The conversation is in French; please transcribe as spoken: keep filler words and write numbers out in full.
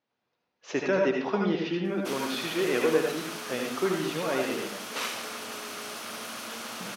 C'est un des premiers films dont le sujet est relatif à une collision aérienne.